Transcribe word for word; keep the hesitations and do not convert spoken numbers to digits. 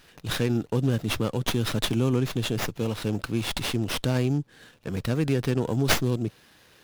לכן עוד מעט נשמע עוד שיר אחד שלו, לא לפני שנספר לכם כביש תשעים ושתיים, למיטב ידיעתנו עמוס מאוד